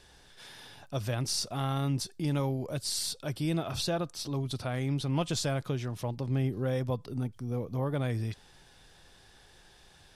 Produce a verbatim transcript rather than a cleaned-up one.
events. And, you know, it's, again, I've said it loads of times. I'm not just saying it because you're in front of me, Ray, but like the, the organisation